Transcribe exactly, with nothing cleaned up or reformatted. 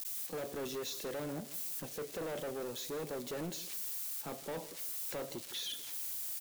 La progesterona afecta la regulació dels gens apoptòtics.